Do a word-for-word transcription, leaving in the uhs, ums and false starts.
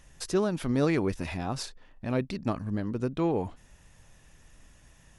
Still unfamiliar with the house, and I did not remember the door.